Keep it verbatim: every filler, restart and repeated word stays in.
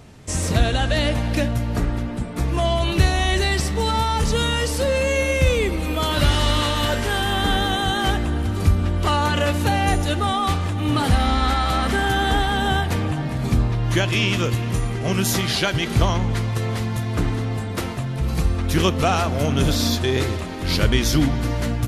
Seul avec mon désespoir, je suis malade, parfaitement malade. Tu arrives, on ne sait jamais quand. Tu repars, on ne sait jamais où.